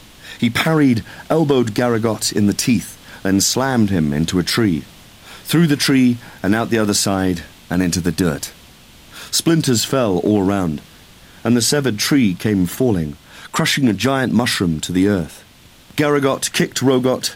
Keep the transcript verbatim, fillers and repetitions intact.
He parried, elbowed Garagot in the teeth, then slammed him into a tree. Through the tree and out the other side and into the dirt. Splinters fell all round, and the severed tree came falling, crushing a giant mushroom to the earth. Garagot kicked Rogot